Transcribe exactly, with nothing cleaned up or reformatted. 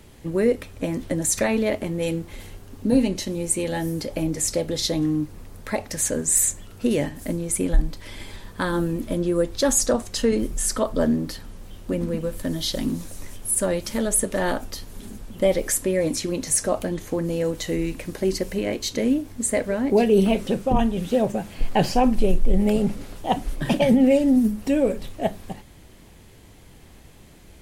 work and in Australia, and then moving to New Zealand and establishing practices here in New Zealand. Um, and you were just off to Scotland when we were finishing. So tell us about that experience. You went to Scotland for Neil to complete a PhD, is that right? Well, he had to find himself a, a subject and then and then do it.